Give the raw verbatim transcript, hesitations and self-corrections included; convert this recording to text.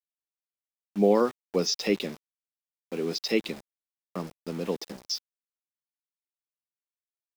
More was taken, but it was taken from the Middletons.